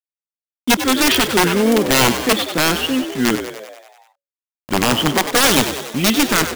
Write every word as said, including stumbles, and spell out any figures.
Il faisait chaque jour des testations pieux. Devant son portail, il lisait un